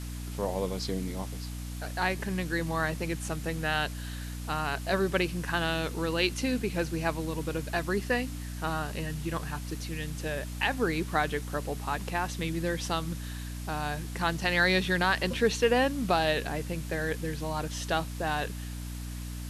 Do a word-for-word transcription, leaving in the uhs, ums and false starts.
for all of us here in the office. I couldn't agree more. I think it's something that uh, everybody can kind of relate to because we have a little bit of everything, uh, and you don't have to tune into every Project Purple podcast. Maybe there's some uh, content areas you're not interested in, but I think there there's a lot of stuff that